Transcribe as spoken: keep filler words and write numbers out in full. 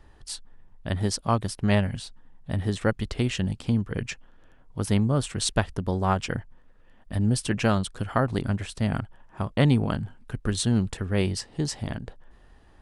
and his august manners, and his reputation at Cambridge, was a most respectable lodger, and Mister Jones could hardly understand how anyone could presume to raise his hand.